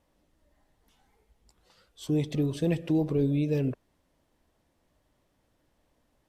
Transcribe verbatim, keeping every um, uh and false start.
Su distribución estuvo prohibida en Rusia.